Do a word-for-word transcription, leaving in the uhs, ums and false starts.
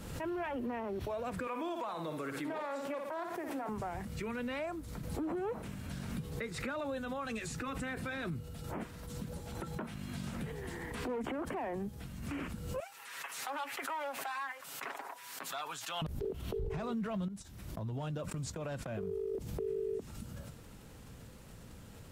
I'm right now. Well, I've got a mobile number if you no, want. No, your boss's number. Do you want a name? Mm-hmm. It's Galloway in the morning at Scott F M. You're joking. I'll have to go. Bye. That was Don. Helen Drummond on the wind-up from Scott F M.